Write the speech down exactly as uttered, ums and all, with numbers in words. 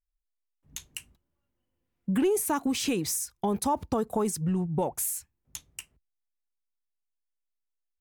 Green circle shapes on top turquoise blue box.